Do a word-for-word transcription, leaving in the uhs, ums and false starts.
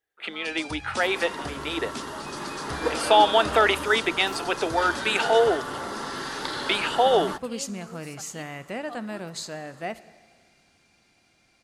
Community, we crave it and we need it. And Psalm one thirty-three begins with the word behold. Behold.